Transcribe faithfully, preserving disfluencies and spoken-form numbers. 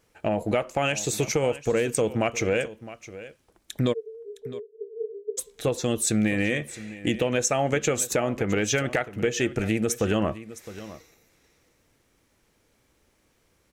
Ама когато това нещо се случва в поредица от мачове, но собственото си мнение, и то не само вече в социалните мрежи, ами както беше и преди на стадиона.